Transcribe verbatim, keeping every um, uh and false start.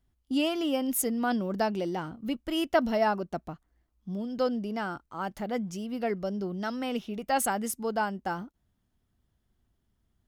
"Alien" cinema ನೋಡ್ದಾಗ್ಲೆಲ್ಲ ವಿಪ್ರೀತ ಭಯ ಆಗುತ್ತಪ. ಮುಂದೊಂದ್ ದಿನ ಆ ಥರದ್ ಜೀವಿಗಳ್ ಬಂದು ನಮ್ಮೇಲ್ ಹಿಡಿತ ಸಾಧಿಸ್ಬೋದ ಅಂತ.